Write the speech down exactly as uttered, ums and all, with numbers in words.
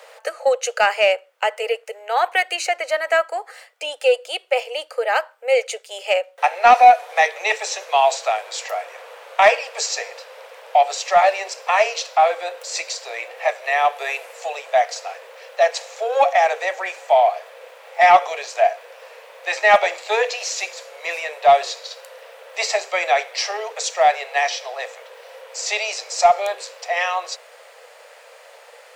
हो चुका है। अतिरिक्त नौ प्रतिशत जनता को टीके की पहली खुराक मिल चुकी है। Another magnificent milestone, Australia. eighty percent of Australians aged over sixteen have now been fully vaccinated. That's four out of every five. How good is that? There's now been thirty-six million doses. This has been a true Australian national effort. Cities and suburbs, towns,